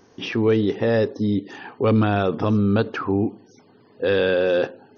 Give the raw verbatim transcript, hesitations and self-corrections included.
شويهات وما ضمته